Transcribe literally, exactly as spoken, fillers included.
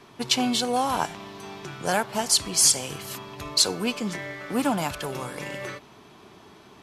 It changed a lot. Let our pets be safe so we can we don't have to worry.